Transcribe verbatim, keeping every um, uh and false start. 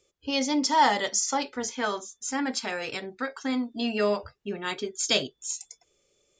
He is interred at Cypress Hills Cemetery in Brooklyn, New York, United States.